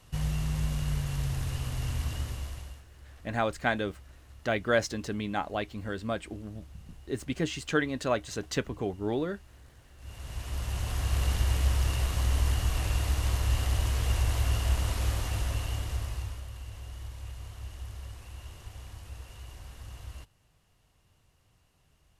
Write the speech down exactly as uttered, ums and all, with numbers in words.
and how it's kind of digressed into me not liking her as much. It's because she's turning into like just a typical ruler.